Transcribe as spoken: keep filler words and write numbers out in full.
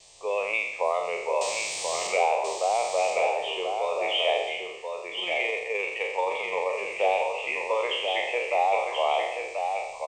گاهی توام گاهی توام رعد و برق و رعد و باد شدید روی ارتفاع نقاط ضعف بارش شکل برق خواهد